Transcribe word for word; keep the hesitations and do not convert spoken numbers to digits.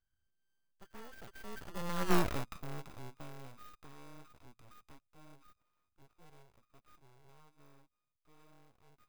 The final sections of the novel are cold and various styles and perspectives, including a fictional lover, thriller, and